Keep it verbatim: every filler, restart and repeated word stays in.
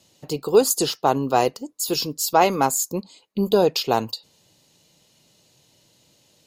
Die größte Spannweite zwischen zwei Masten in Deutschland.